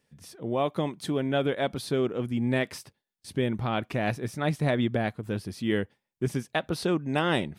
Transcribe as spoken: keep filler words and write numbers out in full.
Welcome to another episode of the Next Spin podcast. It's nice to have you back with us this year. This is episode nine